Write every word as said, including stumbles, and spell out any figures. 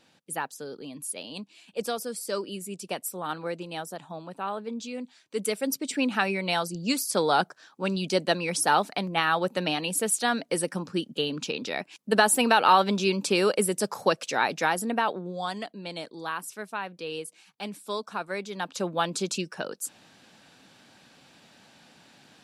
is absolutely insane. It's also so easy to get salon-worthy nails at home with Olive and June. The difference between how your nails used to look when you did them yourself and now with the Mani system is a complete game changer. The best thing about Olive and June too is it's a quick dry. Dries in about one minute, lasts for five days, and full coverage in up to one to two coats.